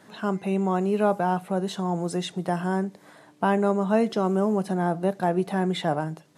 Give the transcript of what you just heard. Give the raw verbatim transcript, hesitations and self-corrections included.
همپیمانی را به افرادشان آموزش می‌دهند، برنامه‌های جامع و متنوع قوی‌تر می‌شوند.